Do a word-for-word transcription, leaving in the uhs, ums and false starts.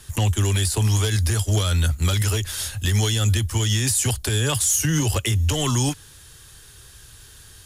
Tant que l'on est sans nouvelles d'Erwan, malgré les moyens déployés sur terre, sur et dans l'eau.